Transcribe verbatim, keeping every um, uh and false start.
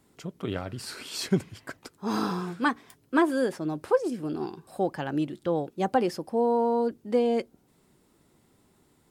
ちょっとやりすぎじゃないかと。あ、まあ、まずそのポジティブの方から見ると、やっぱりそこで